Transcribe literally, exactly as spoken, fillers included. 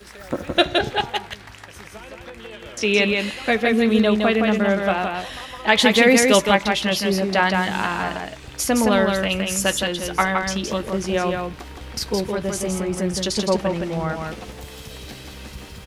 And quite frankly, we know quite a number of uh, actually very skilled practitioners who have done uh, similar things, such as R M T or physio school for the same reasons, just of opening more.